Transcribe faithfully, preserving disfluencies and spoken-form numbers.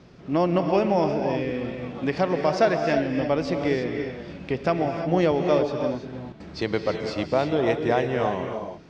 No, no podemos eh, dejarlo pasar este año, me parece que, que estamos muy abocados a ese tema. Siempre participando y este año